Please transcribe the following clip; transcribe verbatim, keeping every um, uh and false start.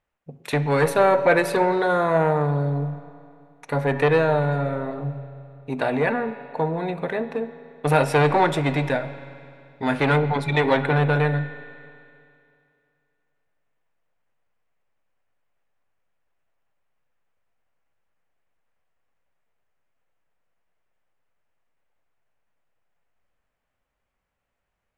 Sí, pues esa parece una cafetera italiana, común y corriente. O sea, se ve como chiquitita. Imagino que funciona igual que una italiana.